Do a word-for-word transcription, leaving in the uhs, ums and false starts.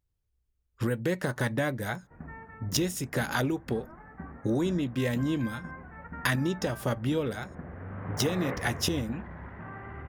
Rebecca Kadaga, Jessica Alupo, Winnie Byanyima, Anita Fabiola, Janet Acheng,